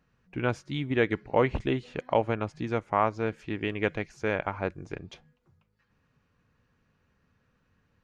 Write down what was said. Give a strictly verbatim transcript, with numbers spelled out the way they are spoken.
Dynastie wieder gebräuchlich, auch wenn aus dieser Phase viel weniger Texte erhalten sind.